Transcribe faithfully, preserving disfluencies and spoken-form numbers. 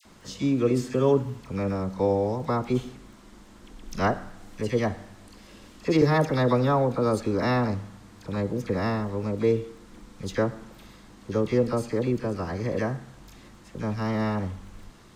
Triglycerol, thằng này là có ba pin. Đấy, được chưa nhỉ? Thế thì hai thằng này bằng nhau, ta giả sử A này, thằng này cũng phải A và thằng này B, được chưa? Thì đầu tiên ta sẽ đi ta giải cái hệ đã, sẽ là hai A này